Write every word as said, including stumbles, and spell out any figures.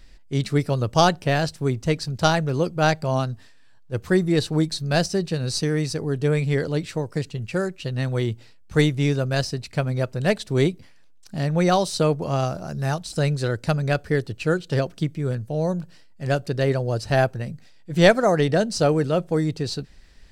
Each week on the podcast, we take some time to look back on the previous week's message in a series that we're doing here at Lakeshore Christian Church, and then we preview the message coming up the next week. And we also uh, announce things that are coming up here at the church to help keep you informed and up to date on what's happening. If you haven't already done so, we'd love for you to subscribe